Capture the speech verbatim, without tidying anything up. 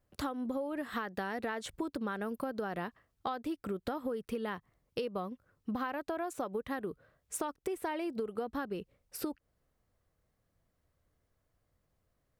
ଥମ୍ଭୌର ହାଦା ରାଜପୁତମାନଙ୍କ ଦ୍ୱାରା ଅଧିକୃତ ହୋଇଥିଲା ଏବଂ ଭାରତର ସବୁଠାରୁ ଶକ୍ତିଶାଳୀ ଦୁର୍ଗ ଭାବେ ସୁ